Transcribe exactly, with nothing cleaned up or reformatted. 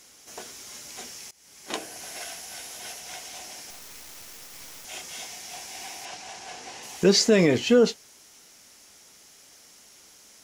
This thing is just